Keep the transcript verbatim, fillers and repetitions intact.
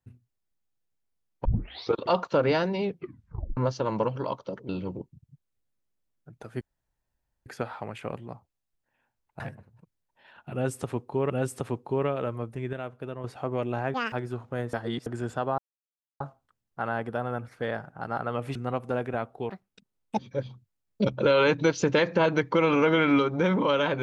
في الأكتر يعني، مثلا بروح الأكتر الهبوط. انت فيك صحة ما شاء الله. انا لسه في الكورة انا لسه في الكورة لما بنيجي نلعب كده انا واصحابي ولا حاجة، حجز خماسي حجز سبعة. انا يا جدعان انا نفاع، انا انا ما فيش ان انا افضل اجري على الكورة. أنا لو لقيت نفسي تعبت هدي الكرة للراجل اللي قدامي وراح